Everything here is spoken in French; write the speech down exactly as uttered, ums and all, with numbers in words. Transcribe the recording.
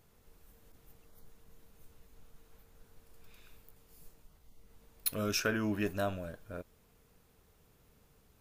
Euh, je suis allé au Vietnam, ouais. Euh,